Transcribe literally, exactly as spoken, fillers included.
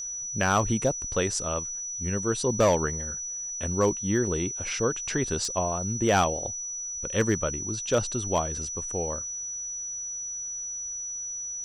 Now he got the place of universal bell ringer, and wrote yearly a short treatise on the owl, but everybody was just as wise as before.